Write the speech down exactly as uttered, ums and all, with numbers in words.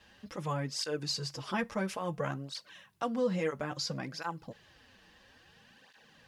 provides services to high-profile brands, and we'll hear about some examples.